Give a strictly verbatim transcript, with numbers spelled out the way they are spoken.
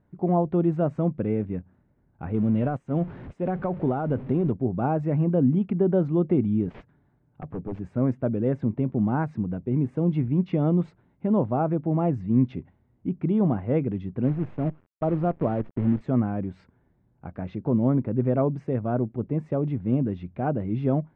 com autorização prévia. A remuneração será calculada tendo por base a renda líquida das loterias. A proposição estabelece um tempo máximo da permissão de vinte anos, renovável por mais vinte, e cria uma regra de transição para os atuais permissionários. A Caixa Econômica deverá observar o potencial de vendas de cada região